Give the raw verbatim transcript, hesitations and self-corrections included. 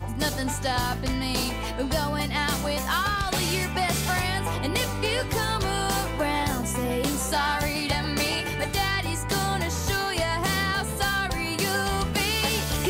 There's nothing stopping me from going out with all of your best friends. And if you come around saying sorry to me, my daddy's gonna show you how sorry you'll be.